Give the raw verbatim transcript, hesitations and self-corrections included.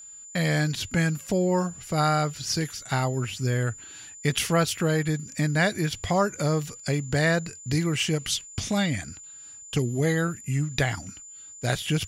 and spend four, five, six hours there. It's frustrated, and that is part of a bad dealership's plan to wear you down. That's just